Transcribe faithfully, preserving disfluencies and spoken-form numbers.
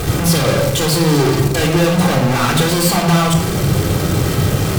者就是的冤魂啊，就是送到